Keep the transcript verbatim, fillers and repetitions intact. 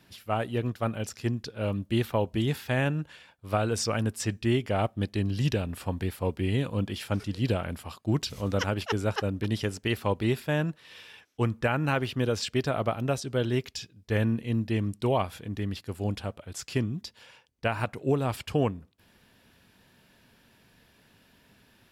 Ich war irgendwann als Kind ähm, B V B-Fan, weil es so eine C D gab mit den Liedern vom B V B und ich fand die Lieder einfach gut und dann habe ich gesagt, dann bin ich jetzt B V B-Fan. Und dann habe ich mir das später aber anders überlegt, denn in dem Dorf, in dem ich gewohnt habe als Kind, da hat Olaf Thon